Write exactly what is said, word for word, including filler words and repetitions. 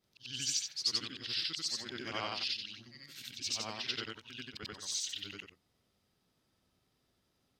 Dies soll die Unterstützung der iranischen Jugend für die islamische Republik Libanon bilden.